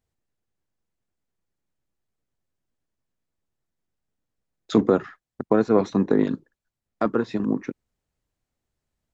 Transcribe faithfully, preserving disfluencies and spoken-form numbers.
Súper, me parece bastante bien. Aprecio mucho.